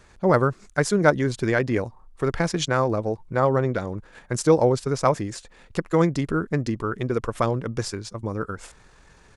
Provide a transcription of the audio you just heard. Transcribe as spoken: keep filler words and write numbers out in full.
However, I soon got used to the ideal, for the passage now level, now running down, and still always to the southeast, kept going deeper and deeper into the profound abysses of Mother Earth.